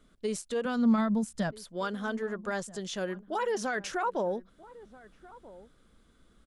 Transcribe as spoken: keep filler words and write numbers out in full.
They stood on the marble steps, one hundred abreast, and shouted, "What is our trouble?"